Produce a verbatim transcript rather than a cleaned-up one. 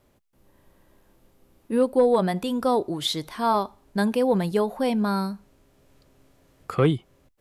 如果我们订购五十套，能给我们优惠吗？可以。